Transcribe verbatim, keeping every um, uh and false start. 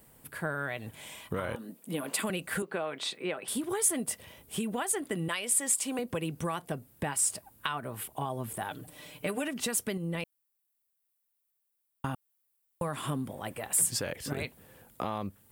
Kerr and right. um, you know Tony Kukoc. You know he wasn't he wasn't the nicest teammate, but he brought the best out of all of them. It would have just been nice, uh, more humble, I guess. Exactly. Right. Um,